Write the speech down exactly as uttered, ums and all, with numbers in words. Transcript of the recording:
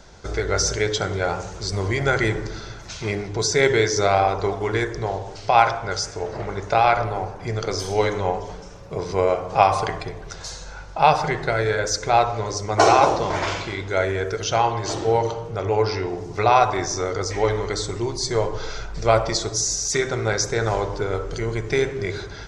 tega srečanja z novinarji in posebej za dolgoletno partnerstvo, humanitarno in razvojno v Afriki. Afrika je skladno z mandatom, ki ga je državni zbor naložil vladi z razvojno resolucijo dva tisoč sedemnajst, ena od prioritetnih